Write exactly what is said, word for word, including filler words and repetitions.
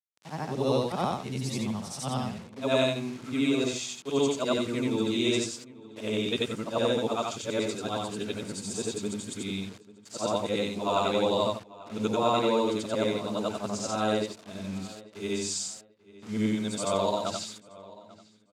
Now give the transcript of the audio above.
World Cup in three months' time. When Grealish told Elliot Greenwood he is a different player, or actually shares the difference between Southgate and Guardiola. The Guardiola is playing on the left-hand side, and his movements are a lot less